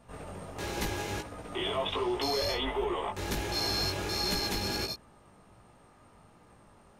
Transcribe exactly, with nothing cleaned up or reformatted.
Il nostro U due è in volo.